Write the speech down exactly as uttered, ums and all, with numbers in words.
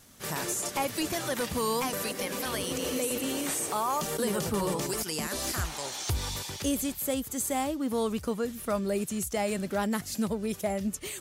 Everything Liverpool, everything for ladies. Ladies of Liverpool with Leanne Campbell. Is it safe to say we've all recovered from Ladies' Day and the Grand National weekend?